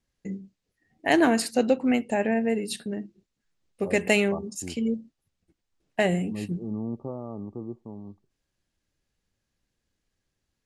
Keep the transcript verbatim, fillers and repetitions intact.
É, não, acho que todo documentário é verídico, né? Porque É, tem eu acho uns que sim. que. É, Mas enfim. eu nunca, nunca vi filme.